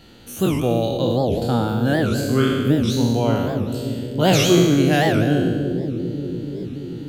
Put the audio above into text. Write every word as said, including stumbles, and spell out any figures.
Football all time, that's great. Let's have it.